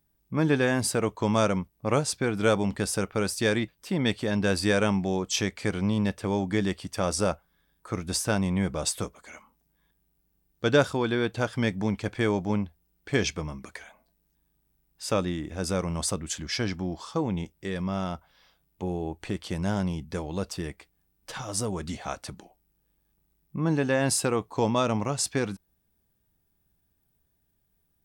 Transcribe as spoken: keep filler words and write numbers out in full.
من لەلایەن سەرۆک کۆمارم ڕاست پێدرا بووم کە سەرپەرستیاری تیمێکی ئەندازیاران بۆ چێککردنی نەتەوە و گەلێکی تازە کوردستانی نوێ باستۆ بکرم. بەداخەوە لەوێ تاخمێک بوون کە پێوە بوون پێش بمن بکرن. ساڵی هەزار و نۆسەد و چل و شەش بوو خەونی ئێمە بۆ پێکێنانی دەوڵەتێک تازە وەدی هاتبوو. من لەلایەن سەرۆک کۆمارم ڕاست پێر